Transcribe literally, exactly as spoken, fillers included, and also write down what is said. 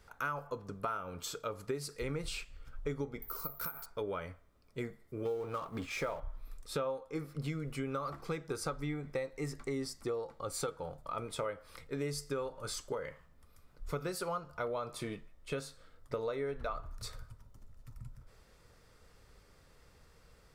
out of the bounds of this image, it will be cut away. It will not be shown. So if you do not click the subview, then it is still a circle. I'm sorry, it is still a square. For this one, I want to just the layer dot